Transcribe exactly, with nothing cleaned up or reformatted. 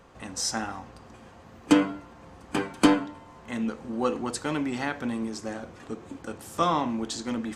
and sound. And what, what's going to be happening is that the, the thumb, which is going to be